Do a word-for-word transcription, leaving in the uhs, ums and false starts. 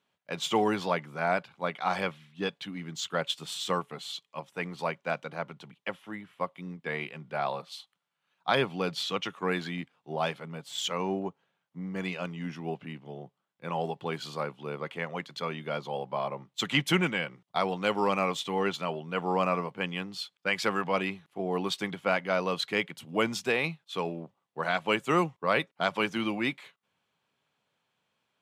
And stories like that, like, I have yet to even scratch the surface of things like that that happen to me every fucking day in Dallas. I have led such a crazy life and met so many unusual people in all the places I've lived. I can't wait to tell you guys all about them. So keep tuning in. I will never run out of stories, and I will never run out of opinions. Thanks, everybody, for listening to Fat Guy Loves Cake. It's Wednesday, so we're halfway through, right? Halfway through the week.